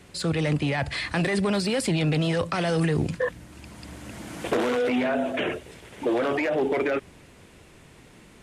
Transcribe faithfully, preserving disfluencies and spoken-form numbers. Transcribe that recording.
sobre la entidad. Andrés, buenos días y bienvenido a la W. Muy buenos días, muy buenos días, muy cordial.